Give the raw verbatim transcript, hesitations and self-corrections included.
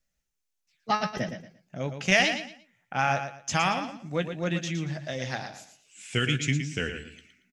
Locked-in. Okay. Uh, Tom, what, what did you have? thirty-two thirty.